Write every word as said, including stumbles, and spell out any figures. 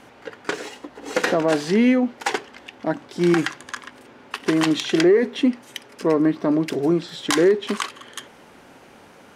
Tá vazio. Aqui tem um estilete. Provavelmente tá muito ruim esse estilete.